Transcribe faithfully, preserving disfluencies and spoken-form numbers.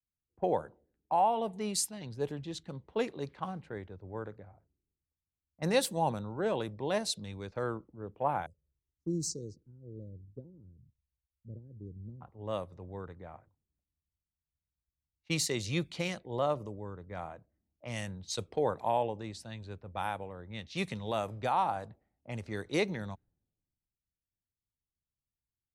port. All of these things that are just completely contrary to the Word of God. And this woman really blessed me with her reply. She says, I love God, but I did not love the Word of God. She says, you can't love the Word of God and support all of these things that the Bible are against. You can love God, and if you're ignorant